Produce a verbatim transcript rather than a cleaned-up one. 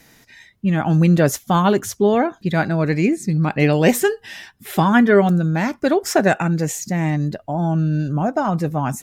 You know, on Windows File Explorer, if you don't know what it is, you might need a lesson. Finder on the Mac, but also to understand on mobile device.